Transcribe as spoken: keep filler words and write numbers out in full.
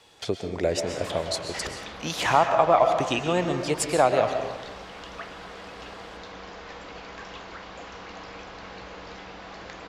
Absolut im gleichen Erfahrungsprozess. Ich habe aber auch Begegnungen und jetzt gerade auch